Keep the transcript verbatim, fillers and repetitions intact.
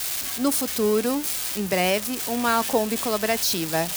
no futuro, em breve, uma Kombi colaborativa.